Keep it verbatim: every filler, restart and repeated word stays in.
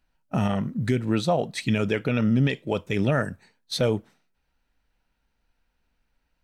um, good results. You know, they're going to mimic what they learn. So